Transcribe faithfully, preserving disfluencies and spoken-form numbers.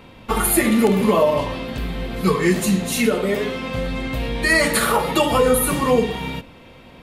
학생 이놈들아, 너의 진실함에 내 감동하였으므로